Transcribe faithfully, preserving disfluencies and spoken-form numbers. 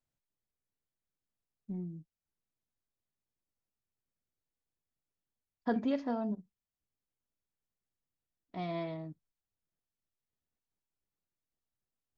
Ừ. Thân thiết hơn. À.